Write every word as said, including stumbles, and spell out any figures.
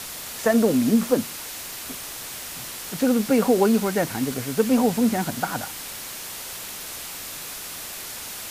煽动民愤。这个背后我一会儿再谈这个事，这背后风险很大的。